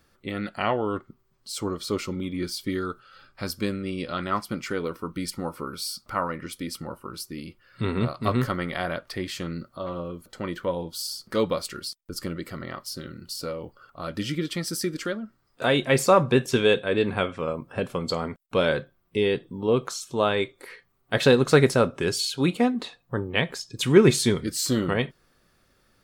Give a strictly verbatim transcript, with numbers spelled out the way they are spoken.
in our sort of social media sphere has been the announcement trailer for Beast Morphers, Power Rangers Beast Morphers, the mm-hmm, uh, mm-hmm. upcoming adaptation of twenty twelve's Go Busters that's going to be coming out soon. So uh, did you get a chance to see the trailer? I, I saw bits of it. I didn't have um, headphones on, but it looks like... Actually, it looks like it's out this weekend or next. It's really soon. It's soon. Right?